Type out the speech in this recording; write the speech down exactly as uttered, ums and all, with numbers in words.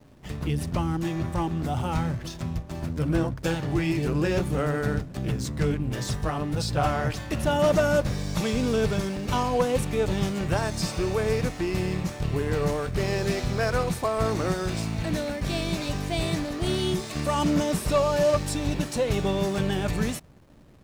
It's farming from the heart. The milk that we deliver is goodness from the start. It's all about clean living, always giving. That's the way to be. We're Organic Meadow Farmers, an organic family. From the soil to the table and every